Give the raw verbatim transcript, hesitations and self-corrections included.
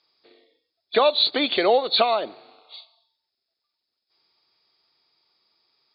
God's speaking all the time.